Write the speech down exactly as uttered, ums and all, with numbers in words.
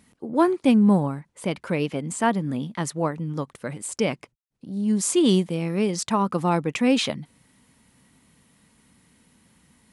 "One thing more," said Craven suddenly as Wharton looked for his stick. "You see, there is talk of arbitration."